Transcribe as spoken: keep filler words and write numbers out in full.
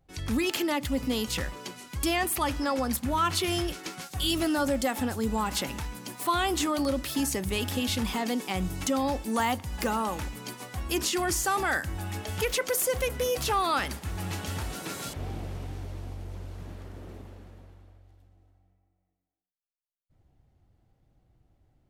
Reconnect with nature. Dance like no one's watching, even though they're definitely watching. Find your little piece of vacation heaven and don't let go. It's your summer. Get your Pacific Beach on.